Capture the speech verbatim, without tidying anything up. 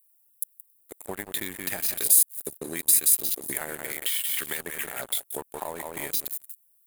According to Tacitus, the belief systems of the Iron Age, Germanic tribes were polytheistic.